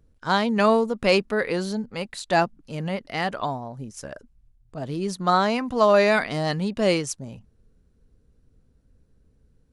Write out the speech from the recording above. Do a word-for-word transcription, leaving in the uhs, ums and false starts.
I know the paper isn't mixed up in it at all, he said, but he's my employer and he pays me.